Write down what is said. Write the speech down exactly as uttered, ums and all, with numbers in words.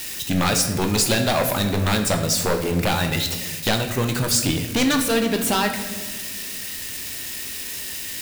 Die meisten Bundesländer auf ein gemeinsames Vorgehen geeinigt. Jana Kronikowski. Demnach soll die Bezahl